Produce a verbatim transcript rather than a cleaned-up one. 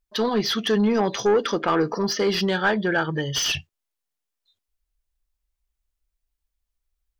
Ce canton est soutenu entre autres par le Conseil général de l'Ardèche.